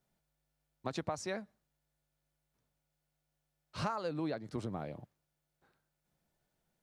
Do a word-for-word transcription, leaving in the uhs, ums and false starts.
Macie pasję? Halleluja, niektórzy mają.